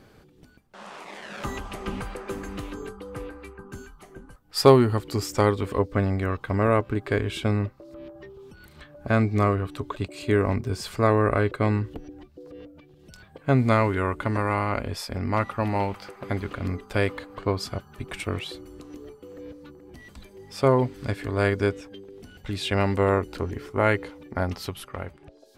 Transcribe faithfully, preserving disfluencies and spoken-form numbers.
So you have to start with opening your camera application, and now you have to click here on this flower icon, and now your camera is in macro mode and you can take close-up pictures. So if you liked it, please remember to leave a like and subscribe.